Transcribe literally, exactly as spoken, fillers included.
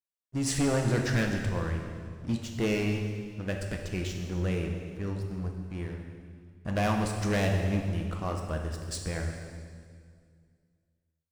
These feelings are transitory. Each day of expectation delayed fills me with fear, and I almost dread a mutiny caused by this despair.